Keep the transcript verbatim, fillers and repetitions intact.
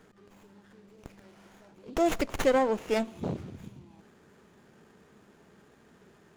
Дождик в Перовухе.